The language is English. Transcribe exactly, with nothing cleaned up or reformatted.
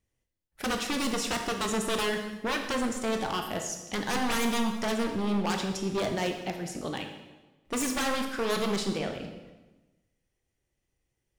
For the truly disruptive business leader, work doesn't stay at the office, and unwinding doesn't mean watching T V at night every single night. This is why we've created Mission Daily.